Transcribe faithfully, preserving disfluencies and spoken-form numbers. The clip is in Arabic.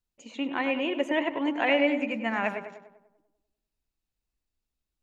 شيرين ايا ليل، بس انا بحب اغنيه ايا ليل دي جدا على فكره.